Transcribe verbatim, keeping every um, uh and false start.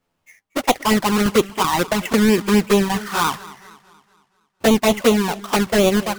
ผู้จัดการกำลังติดสายประชุมจริงๆนะคะเป็นประชุมแบบคอนเฟอเรนซ์กับ